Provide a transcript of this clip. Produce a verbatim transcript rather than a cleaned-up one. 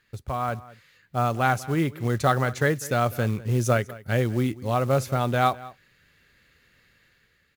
this pod uh, last week, and we were talking about trade stuff, and he's like, hey, we a lot of us found out